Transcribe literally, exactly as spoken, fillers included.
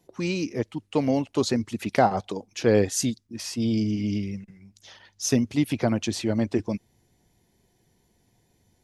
qui è tutto molto semplificato, cioè si, si semplificano eccessivamente i contenuti